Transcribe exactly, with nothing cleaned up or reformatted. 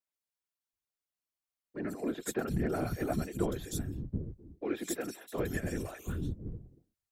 Minun olisi pitänyt elää elämäni toisin. Olisi pitänyt toimia eri lailla.